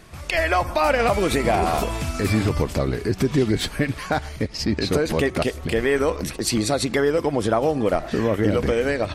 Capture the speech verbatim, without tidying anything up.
¡Que no pare la música! Es insoportable. Este tío que suena es insoportable. Entonces, que, que, Quevedo, si es así Quevedo, como será Góngora. Imagínate. Y Lope de Vega.